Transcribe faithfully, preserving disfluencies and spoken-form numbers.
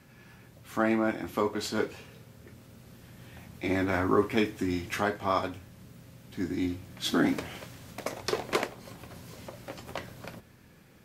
frame it and focus it, and uh, rotate the tripod to the screen.